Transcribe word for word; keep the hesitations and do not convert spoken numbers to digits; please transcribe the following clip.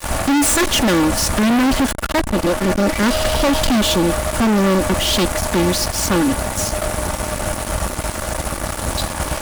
In such moves, I might have copied it with an apt quotation from one of Shakespeare's sonnets.